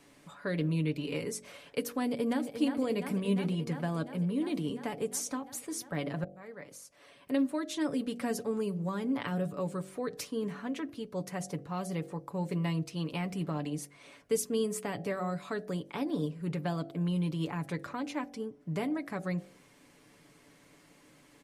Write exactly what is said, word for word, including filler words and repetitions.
herd immunity is. It's when enough it's people enough, in a community enough, develop enough, immunity enough, that enough, it stops the spread of a virus. And unfortunately, because only one out of over fourteen hundred people tested positive for COVID nineteen antibodies, this means that there are hardly any who developed immunity after contracting, then recovering